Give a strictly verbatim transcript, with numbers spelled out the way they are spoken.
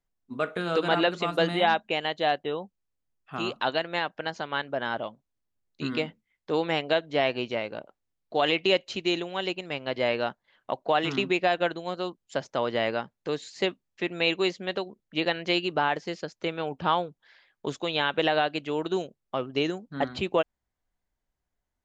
But तो अगर मतलब आपके पास सिंपल सी में। आप कहना चाहते हो कि हाँ। अगर मैं अपना सामान बना रहा हूँ, ठीक हम्म। है, तो वो महंगा जाएगा ही जाएगा। क्वालिटी अच्छी दे लूंगा लेकिन महंगा जाएगा, और क्वालिटी हम्म। बेकार कर दूंगा तो सस्ता हो जाएगा। तो उससे फिर मेरे को इसमें तो ये करना चाहिए कि बाहर से सस्ते में उठाऊं, उसको यहाँ पे लगा के जोड़ दूं और दे दूं हम्म। अच्छी क्वालिटी।